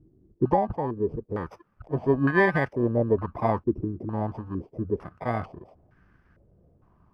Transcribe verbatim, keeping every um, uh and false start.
The downside of this approach is that you will have to remember the paths between commands of these two different classes.